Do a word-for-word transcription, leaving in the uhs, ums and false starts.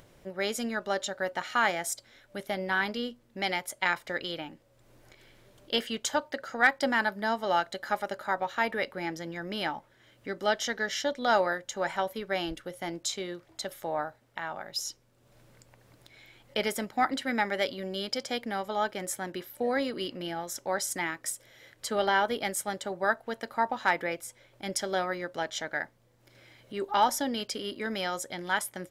raising your blood sugar at the highest within ninety minutes after eating. If you took the correct amount of Novolog to cover the carbohydrate grams in your meal, your blood sugar should lower to a healthy range within two to four hours. It is important to remember that you need to take Novolog insulin before you eat meals or snacks to allow the insulin to work with the carbohydrates and to lower your blood sugar. You also need to eat your meals in less than